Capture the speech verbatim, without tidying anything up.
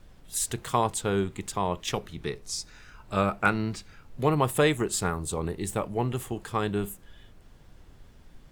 staccato guitar choppy bits. Uh, and one of my favourite sounds on it is that wonderful kind of